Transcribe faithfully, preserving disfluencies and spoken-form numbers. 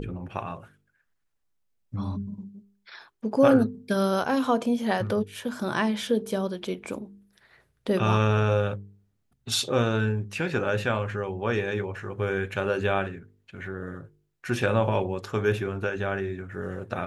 就能爬了。哦，不过你但的爱好听起来都嗯是很爱社交的这种，对吧？呃是嗯，听起来像是我也有时会宅在家里，就是之前的话，我特别喜欢在家里就是打。